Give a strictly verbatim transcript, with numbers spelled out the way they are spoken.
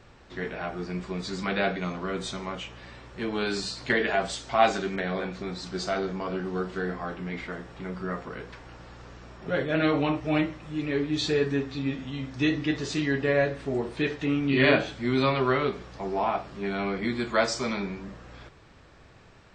It's great to have those influences. My dad being on the road so much, it was great to have positive male influences besides my mother, who worked very hard to make sure I, you know, grew up right. Right. I know at one point, you know, you said that you, you didn't get to see your dad for fifteen years. Yeah, he was on the road a lot. You know, he did wrestling and